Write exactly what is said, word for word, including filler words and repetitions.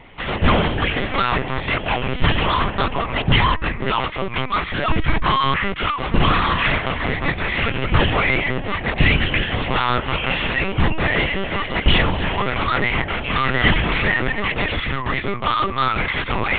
Money, money, money, it's the reason why I'm honest.